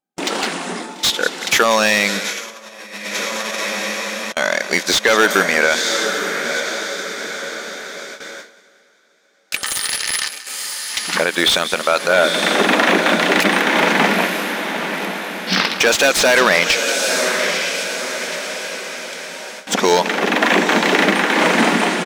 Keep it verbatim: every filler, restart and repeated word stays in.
Start patrolling. Alright, we've discovered Bermuda. Gotta do something about that. Just outside of range. It's cool.